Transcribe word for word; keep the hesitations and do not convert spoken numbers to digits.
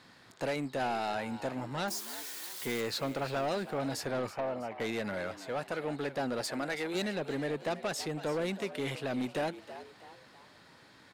treinta internos más que son trasladados y que van a ser alojados en la Alcaldía Nueva. Se va a estar completando la semana que viene la primera etapa, ciento veinte, que es la mitad